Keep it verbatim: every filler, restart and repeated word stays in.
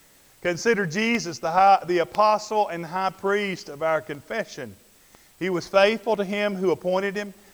Consider Jesus the, high, the apostle and high priest of our confession. He was faithful to Him who appointed Him,